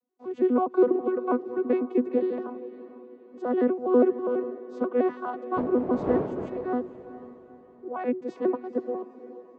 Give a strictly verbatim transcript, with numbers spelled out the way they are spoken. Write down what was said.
तुझे लॉकरवर मागून बँकेत गेल्या जाल्यार वर भर सगळे हात मारून बसले सुशेगाद. वायट दिसलें म्हाका तें पळोवन.